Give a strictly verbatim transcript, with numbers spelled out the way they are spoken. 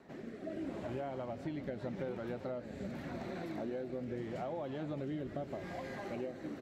Allá la Basílica de San Pedro, allá atrás. Allá es donde, ah, oh, allá es donde vive el Papa. Allá.